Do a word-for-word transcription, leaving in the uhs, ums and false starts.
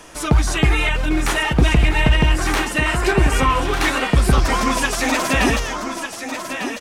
So a shady anthem is that, backing that ass, you was ass. Come on, we're gonna put something possession is that.